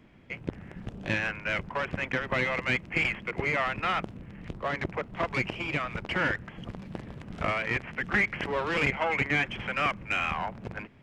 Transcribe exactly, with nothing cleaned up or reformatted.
And, uh, of course, think everybody ought to make peace, but we are not going to put public heat on the Turks. Uh, it's the Greeks who are really holding Atchison up now. And